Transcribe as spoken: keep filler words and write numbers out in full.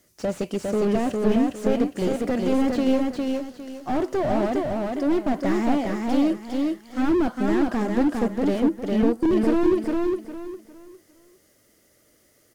जैसे कि solar frame से रिप्लेस कर देना चाहिए। और तो और तुम्हें पता है कि हम अपना कार्बन फुटप्रिंट लोग